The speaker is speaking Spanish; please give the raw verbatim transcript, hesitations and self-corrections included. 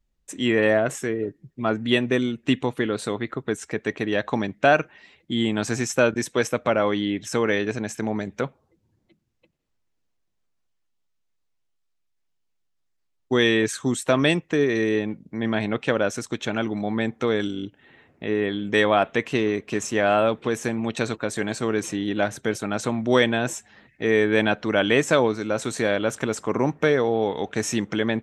ideas eh, más bien del tipo filosófico pues que te quería comentar y no sé si estás dispuesta para oír sobre ellas en este momento. Pues justamente eh, me imagino que habrás escuchado en algún momento el, el debate que, que se ha dado pues en muchas ocasiones sobre si las personas son buenas eh, de naturaleza o es la sociedad las que las corrompe o, o que simplemente